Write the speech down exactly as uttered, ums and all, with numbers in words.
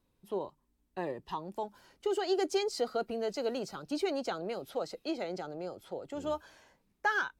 做耳旁风，就是说一个坚持和平的这个立场，的确你讲的没有错，叶小妍讲的没有错，就是说大